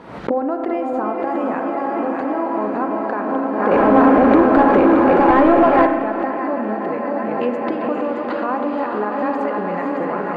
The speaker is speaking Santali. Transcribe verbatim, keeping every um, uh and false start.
ᱯᱚᱱᱚᱛ ᱨᱮ ᱥᱟᱶᱛᱟ ᱨᱮᱭᱟᱜ ᱩᱛᱱᱟᱹᱣ ᱚᱵᱷᱟᱵᱽ ᱠᱟᱨᱚᱱᱛᱮ ᱩᱫᱩᱜ ᱠᱟᱛᱮ ᱛᱟᱭᱚᱢ ᱟᱠᱟᱱ ᱜᱟᱛᱟᱠ ᱠᱚ ᱢᱩᱫᱽᱨᱮ ᱮᱥ ᱴᱤ ᱠᱚᱫᱚ ᱴᱷᱟᱶ ᱨᱮᱭᱟᱜ ᱞᱟᱛᱟᱨ ᱥᱮᱫ ᱢᱮᱱᱟᱜ ᱠᱚᱣᱟ।